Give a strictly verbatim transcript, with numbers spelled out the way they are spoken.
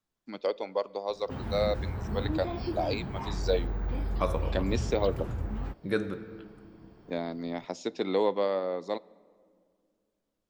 متعتهم برضه هازارد ده بالنسبة لي كان لعيب ما فيش زيه. حصل كان والله ميسي هازارد. جدا. يعني حسيت اللي هو بقى ظلم